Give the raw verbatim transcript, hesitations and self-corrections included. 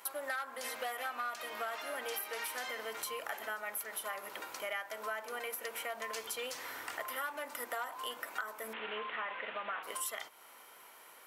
નામ બિજબહેરામાં આતંકવાદીઓ અને સુરક્ષા દળ વચ્ચે અથડામણ સર્જાયું હતું ત્યારે આતંકવાદીઓ અને સુરક્ષા દળ વચ્ચે અથડામણ થતા એક આતંકીને ઠાર કરવામાં આવ્યો છે।